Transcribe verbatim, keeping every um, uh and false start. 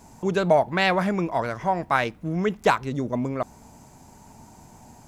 กูจะบอกแม่ว่าให้มึงออกจากห้องไปกูไม่อยากจะอยู่กับมึงหรอก